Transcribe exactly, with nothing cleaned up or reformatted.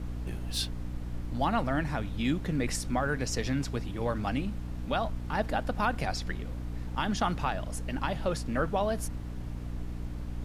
News. Want to learn how you can make smarter decisions with your money? Well, I've got the podcast for you. I'm Sean Pyles, and I host NerdWallet's